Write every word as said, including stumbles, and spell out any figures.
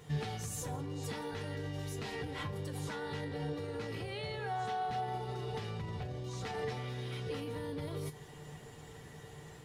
Sometimes you have to find a new hero, even if